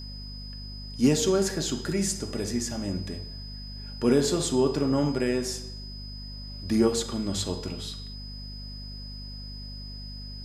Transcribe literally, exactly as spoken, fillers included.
Y eso es Jesucristo precisamente. Por eso su otro nombre es Dios con nosotros.